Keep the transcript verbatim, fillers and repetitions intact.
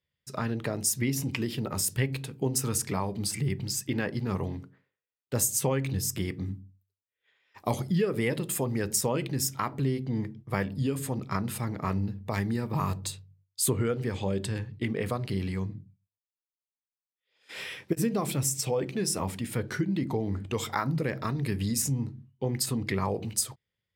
einen ganz wesentlichen Aspekt unseres Glaubenslebens in Erinnerung, das Zeugnis geben. Auch ihr werdet von mir Zeugnis ablegen, weil ihr von Anfang an bei mir wart. So hören wir heute im Evangelium. Wir sind auf das Zeugnis, auf die Verkündigung durch andere angewiesen, um zum Glauben zu kommen.